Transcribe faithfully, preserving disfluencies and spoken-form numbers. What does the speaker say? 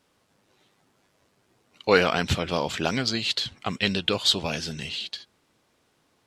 Euer Einfall war auf lange Sicht am Ende doch so weise nicht.